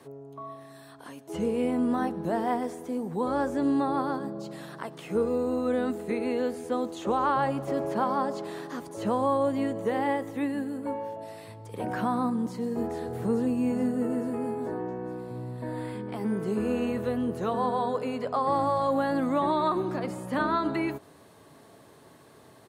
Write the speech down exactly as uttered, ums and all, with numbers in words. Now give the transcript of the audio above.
I did my best, it wasn't much. I couldn't feel, so try to touch. I've told you that truth didn't come to fool you. And even though it all went wrong, I stand before